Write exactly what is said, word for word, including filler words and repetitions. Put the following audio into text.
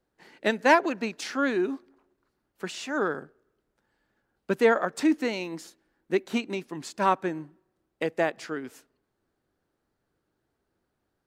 And that would be true for sure. But there are two things that keep me from stopping at that truth.